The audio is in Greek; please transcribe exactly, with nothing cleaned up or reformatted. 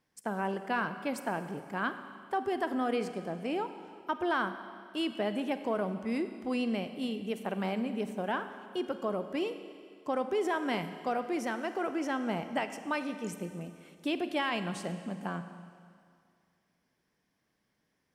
στα γαλλικά και στα αγγλικά, τα οποία τα γνωρίζει και τα δύο. Απλά είπε αντί για corrompu, που είναι η διεφθαρμένη, διαφθορά, είπε κοροπή, κοροπίζαμε, κοροπίζαμε, κοροπίζαμε. Εντάξει, μαγική στιγμή. Και είπε και innocent μετά.